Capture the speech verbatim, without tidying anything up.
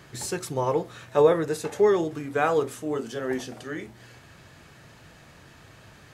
six model. However, this tutorial will be valid for the Generation three